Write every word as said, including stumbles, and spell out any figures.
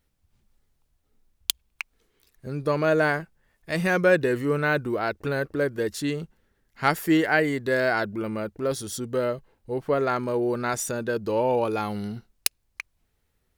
Nudɔmela ehiã be ɖeviwo naɖu akplẽ kple detsi hafi ayi ɖe agble me kple susu be woƒe lãmewo nasẽ ɖe dɔwɔwɔ la ŋu.